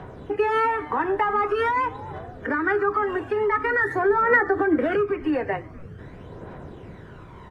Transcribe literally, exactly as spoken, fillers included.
ঘন্টা বাজিয়ে গ্রামে যখন মিটিং ডাকে না ষোলো আনা তখন ঢেড়ি পিটিয়ে দেয়।